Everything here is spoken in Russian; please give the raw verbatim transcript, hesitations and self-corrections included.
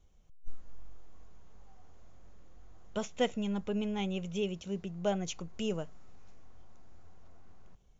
поставь мне напоминание в девять выпить баночку пива